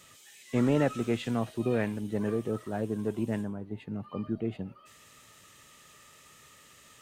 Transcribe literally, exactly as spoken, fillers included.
A main application of pseudorandom generators lies in the de-randomization of computation.